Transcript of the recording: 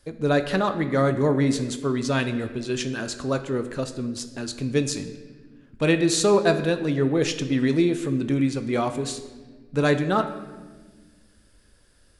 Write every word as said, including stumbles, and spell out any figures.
that I cannot regard your reasons for resigning your position as Collector of Customs as convincing, but it is so evidently your wish to be relieved from the duties of the office that I do not